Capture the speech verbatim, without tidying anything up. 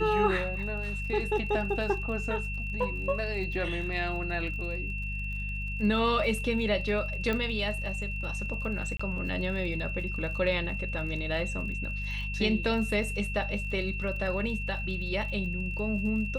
ayuda, no, es que, es que tantas cosas, y no, yo a mí me da un algo ahí. No, es que mira, yo, yo me vi hace, no, hace poco, no, hace como un año me vi una película coreana que también era de zombies, ¿no? Sí. Y entonces esta, este, el protagonista vivía en un conjunto